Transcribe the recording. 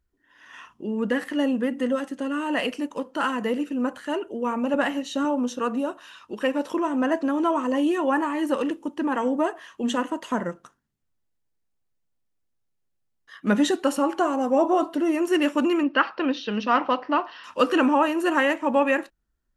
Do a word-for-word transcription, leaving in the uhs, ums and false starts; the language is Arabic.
وداخله البيت دلوقتي طالعه لقيت لك قطه قاعده لي في المدخل وعماله بقى هشها ومش راضيه، وخايفه ادخل وعماله تنونو عليا، وانا عايزه اقول لك كنت مرعوبه ومش عارفه اتحرك. مفيش، اتصلت على بابا قلت له ينزل ياخدني من تحت، مش مش عارفه اطلع. قلت لما هو ينزل هيعرف، هو بابا بيعرف